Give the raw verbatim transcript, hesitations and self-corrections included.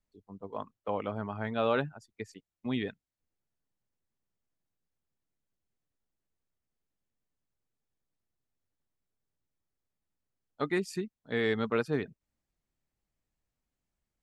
y junto con todos los demás Vengadores, así que sí, muy bien. Ok, sí, eh, me parece bien.